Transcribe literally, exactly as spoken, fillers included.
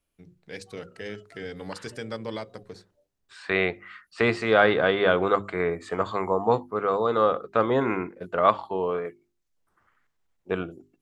Esto, que, que nomás te estén dando lata, pues. Sí, sí, sí, hay, hay algunos que se enojan con vos, pero bueno, también el trabajo de, del-